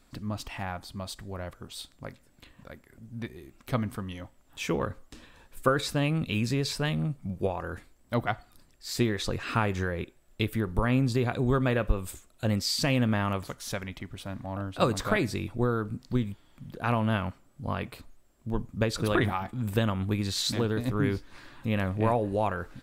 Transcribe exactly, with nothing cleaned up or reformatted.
must haves, must whatevers, like like th- coming from you? Sure. First thing, easiest thing, water. Okay. Seriously, hydrate. If your brain's dehydrated, we're made up of an insane amount of... It's like seventy-two percent water or something. Oh, it's like crazy. That. We're, we, I don't know, like, we're basically it's like venom. We can just slither through, you know, we're yeah. all water.